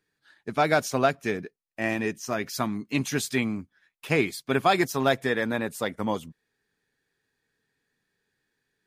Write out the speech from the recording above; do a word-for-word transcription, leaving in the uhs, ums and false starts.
if I got selected and it's like some interesting case, but if I get selected and then it's like the most